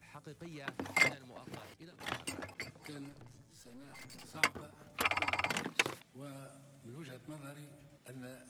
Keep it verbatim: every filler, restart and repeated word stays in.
حقيقية من المؤقت إلى كان سنة صعبة، ومن وجهة نظري أن